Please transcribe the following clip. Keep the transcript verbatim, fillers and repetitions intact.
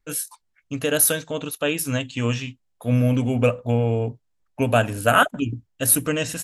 as interações com outros países, né? Que hoje, com o mundo globa- go- globalizado, é super necessário.